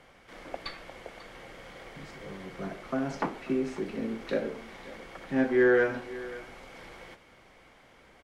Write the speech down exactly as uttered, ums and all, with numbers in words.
Just a little black plastic piece. Again, you've got to have your uh,